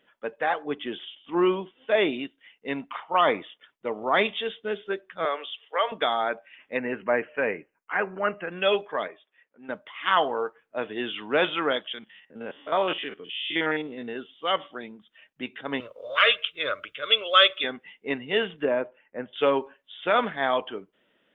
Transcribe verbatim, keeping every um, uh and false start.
but that which is through faith in Christ, the righteousness that comes from God and is by faith. I want to know Christ and the power of his resurrection and the fellowship of sharing in his sufferings, becoming like him, becoming like him in his death, and so somehow to